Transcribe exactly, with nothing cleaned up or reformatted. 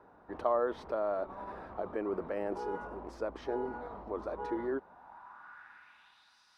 Guitarist, uh, I've been with the band since inception. What was that, two years?